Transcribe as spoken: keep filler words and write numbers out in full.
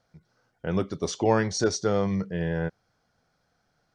and looked at the scoring system and